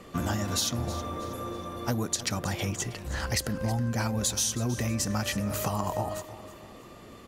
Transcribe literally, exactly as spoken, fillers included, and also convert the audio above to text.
And I ever saw. I worked a job I hated. I spent long hours of slow days imagining far off.